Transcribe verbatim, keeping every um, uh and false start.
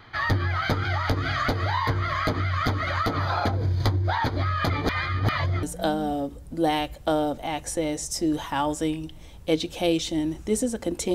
Of lack of access to housing, education. This is a continuing